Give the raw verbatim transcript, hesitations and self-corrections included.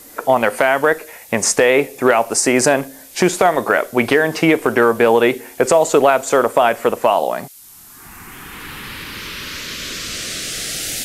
on their fabric and stay throughout the season, choose Thermagrip. We guarantee it for durability. It's also lab certified for the following: